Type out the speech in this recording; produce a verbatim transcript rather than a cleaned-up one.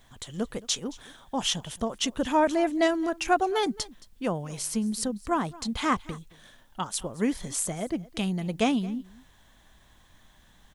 To look at you, I should have thought you could hardly have known what trouble meant. You always seemed so bright and happy. That's what Ruth has said again and again.